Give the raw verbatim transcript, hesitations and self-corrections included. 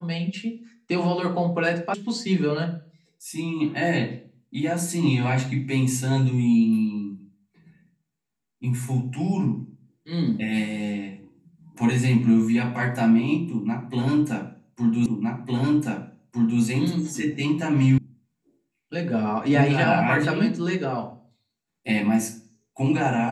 realmente ter o valor completo possível, né? Sim, é. E assim, eu acho que pensando em, em futuro, hum. é, por exemplo, eu vi apartamento na planta por, na planta por duzentos e setenta hum. mil. Legal. E aí garagem, já é um apartamento legal. É, mas com garagem.